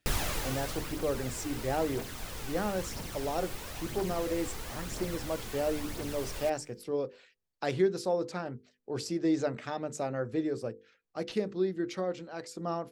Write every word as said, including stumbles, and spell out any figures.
And that's what people are going to see value. To be honest, a lot of people nowadays aren't seeing as much value in those caskets. So I hear this all the time, or see these on comments on our videos like, I can't believe you're charging X amount